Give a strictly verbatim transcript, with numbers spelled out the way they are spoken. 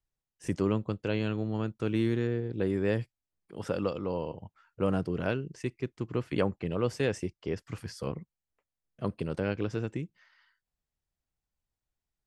Si tú lo encontrás en algún momento libre, la idea es, o sea, lo, lo, lo natural, si es que es tu profe, y aunque no lo sea, si es que es profesor, aunque no te haga clases a ti,